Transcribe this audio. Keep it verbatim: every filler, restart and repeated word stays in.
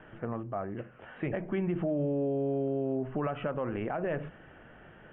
se non sbaglio, sì. E quindi fu, fu lasciato lì. Adesso